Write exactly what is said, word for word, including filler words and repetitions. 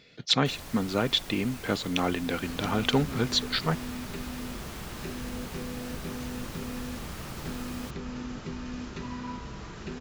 Bezeichnet man seitdem Personal in der Rinderhaltung als Schwein